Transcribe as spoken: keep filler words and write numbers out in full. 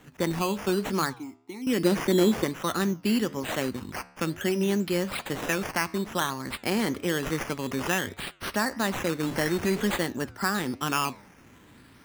Then Whole Foods Market. They're your destination for unbeatable savings, from premium gifts to show-stopping flowers and irresistible desserts. Start by saving thirty-three percent with Prime on all